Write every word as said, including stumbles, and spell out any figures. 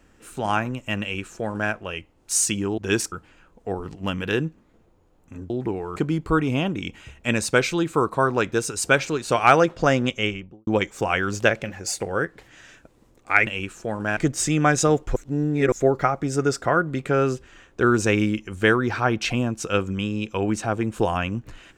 flying in a format like sealed disc or, or limited, or could be pretty handy. And especially for a card like this, especially, so I like playing a blue-white Flyers deck in Historic. I, in a format, could see myself putting, you know, four copies of this card because there's a very high chance of me always having flying.